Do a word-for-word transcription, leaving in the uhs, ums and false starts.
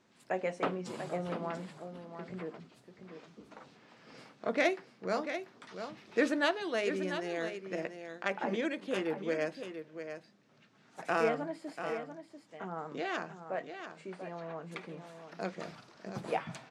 I guess Amy's the only one, only one who can do them. Who can do them. Okay, well, okay, well, there's another lady there's another in there lady that in there. I communicated, I, I communicated with. with. Um, she has an assistant. Um, she has an assistant. Um, yeah, um, but yeah, she's but the only one who can. Okay. okay. Yeah.